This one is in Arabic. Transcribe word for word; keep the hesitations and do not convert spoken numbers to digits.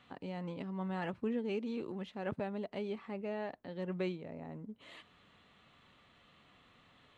يعني هما ما يعرفوش غيري ومش هيعرفوا يعملوا اي حاجة غير بيا يعني.